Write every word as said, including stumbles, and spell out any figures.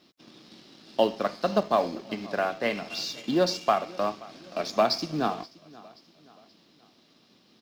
El Tractat de Pau entre Atenes i Esparta es va signar.